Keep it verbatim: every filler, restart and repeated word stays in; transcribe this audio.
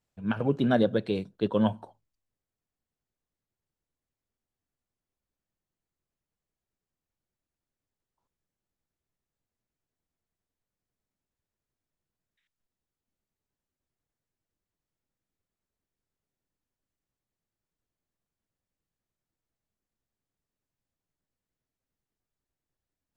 más rutinaria pues, que, que conozco.